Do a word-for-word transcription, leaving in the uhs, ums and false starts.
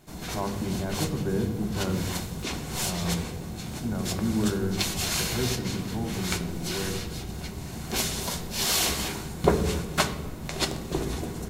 talk me back up a bit because, um, you know, you were the person who told me where